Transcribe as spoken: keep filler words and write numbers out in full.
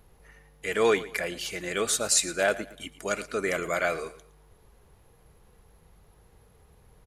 Heroica y generosa ciudad y puerto de Alvarado.